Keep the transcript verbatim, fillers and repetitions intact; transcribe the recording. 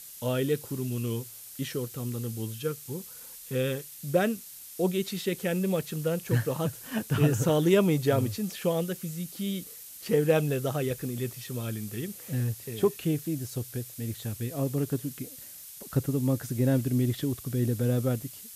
aile kurumunu, iş ortamlarını bozacak bu. Ee, ben o geçişe kendim açımdan çok rahat e, sağlayamayacağım için şu anda fiziki çevremle daha yakın iletişim halindeyim. Evet. evet. Çok keyifliydi sohbet Melikşah Bey. Albora Katılım Bankası Genel Müdürü Melikşah Utku Bey ile beraberdik.